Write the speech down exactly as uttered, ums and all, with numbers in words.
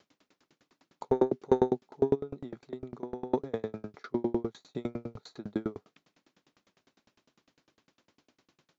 Kopokun, Evelyn Goh, and Choor Singh Sidhu.